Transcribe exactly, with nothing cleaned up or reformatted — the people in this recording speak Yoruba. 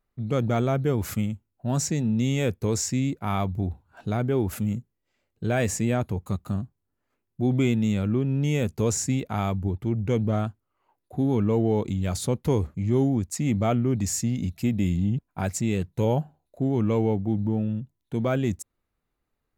dọ́gba lábẹ́ òfin, wọ́n sì ní ẹ̀tọ́ sí ààbò lábẹ́ òfin láìsí yàtọ̀ kankan. Gbogbo ènìyàn ló ní ẹ̀tọ́ sí ààbò tó dọ́gba kúrò lọ́wọ́ ìyàsọ́tọ̀ yòówù tí ì bá lòdì sí ìkéde yìí, àti ẹ̀tọ́ kúrò lọ́wọ́ gbogbo ohun tó bá lè